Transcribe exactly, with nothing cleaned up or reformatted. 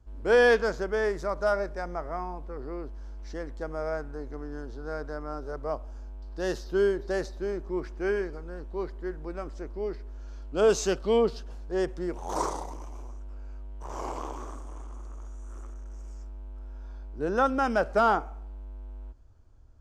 Bête, c'est bien, ils sont arrêtés à marrant, toujours, chez le camarade des communistes, c'est bon. Teste-tu, teste-tu, couche-tu, couche-tu, le bonhomme se couche, là, se couche, et puis... Le lendemain matin,